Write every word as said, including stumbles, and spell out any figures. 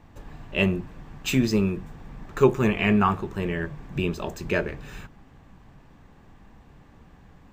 and choosing coplanar and non-coplanar beams altogether.